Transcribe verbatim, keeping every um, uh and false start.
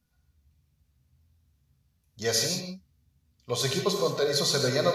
Y así, los equipos fronterizos se veían